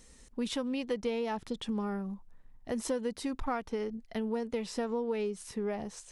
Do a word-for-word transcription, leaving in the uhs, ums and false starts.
We shall meet the day after tomorrow. And so the two parted, and went their several ways to rest.